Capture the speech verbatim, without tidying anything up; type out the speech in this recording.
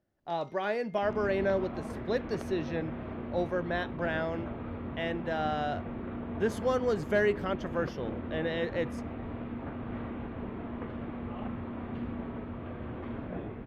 Uh, Brian Barberena with the split decision over Matt Brown. And uh, this one was very controversial. And it, it's